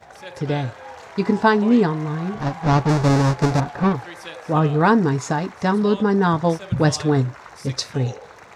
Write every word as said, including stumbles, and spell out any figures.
today. You can find me online at robin van auken dot com. While you're on my site, download my novel, West Wind. It's free.